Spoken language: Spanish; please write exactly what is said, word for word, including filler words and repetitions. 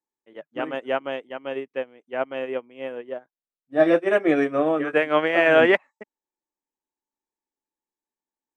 Ya, ya, me, ya, me, ya, me diste, ya me dio miedo ya. Ya, ya tiene miedo y no. Yo no, tengo miedo no. ya.